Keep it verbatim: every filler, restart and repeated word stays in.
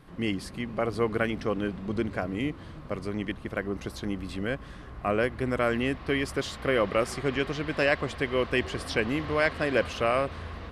miejski, bardzo ograniczony budynkami, bardzo niewielki fragment przestrzeni widzimy, ale generalnie to jest też krajobraz i chodzi o to, żeby ta jakość tego, tej przestrzeni była jak najlepsza.